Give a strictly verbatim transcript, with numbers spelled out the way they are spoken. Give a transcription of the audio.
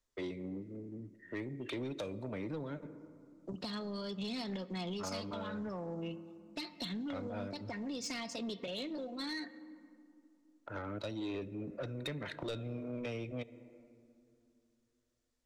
Biển kiểu, kiểu biểu tượng của Mỹ luôn á. Cao ơi, thế là đợt này Lisa à, con rồi. Chắc chắn luôn, à, chắc chắn Lisa sẽ bị té luôn á. À, tại vì in cái mặt lên ngay, ngay